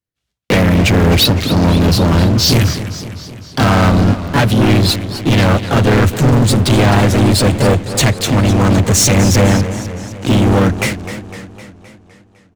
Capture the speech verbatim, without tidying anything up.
Behringer or something along those lines. Yes. Um, I've used, you know, other forms of D Is. I use like the Tech twenty-one, like the Sansan D work.